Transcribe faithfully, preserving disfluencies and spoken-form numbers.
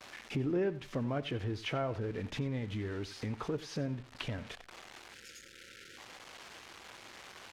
He lived for much of his childhood and teenage years in Cliffsend, Kent.